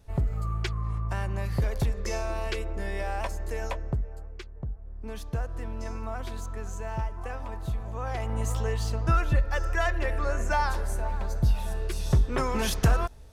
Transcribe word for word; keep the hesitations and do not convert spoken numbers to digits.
Она хочет говорить, но я остыл. Ну что ты мне можешь сказать? Того, чего я не слышал. Ну же, открой мне глаза. Ну что